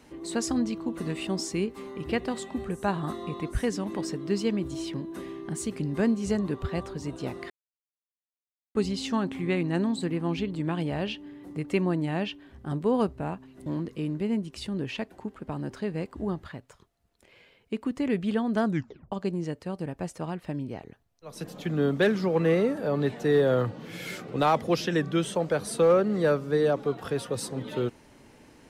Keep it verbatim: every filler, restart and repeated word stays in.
soixante-dix couples de fiancés et quatorze couples parrains étaient présents pour cette deuxième édition, ainsi qu'une bonne dizaine de prêtres et diacres. L'exposition incluait une annonce de l'évangile du mariage, des témoignages, un beau repas, et une bénédiction de chaque couple par notre évêque ou un prêtre. Écoutez le bilan d'un des organisateurs de la pastorale familiale. Alors c'était une belle journée, on, était, euh, on a approché les deux cents personnes, il y avait à peu près soixante